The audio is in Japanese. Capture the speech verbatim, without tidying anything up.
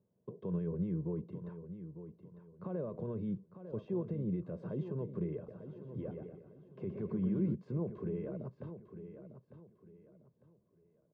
トのように動いていた。彼はこの日星を手に入れた最初のプレイヤー、いや結局唯一のプレイヤーだった。